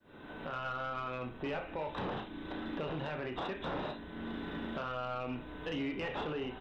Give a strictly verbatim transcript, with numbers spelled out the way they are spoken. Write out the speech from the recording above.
Um, the app box doesn't have any chips. Um, you actually